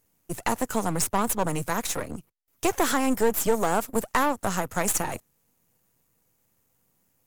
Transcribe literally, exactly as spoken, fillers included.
with ethical and responsible manufacturing. Get the high-end goods you'll love without the high price tag.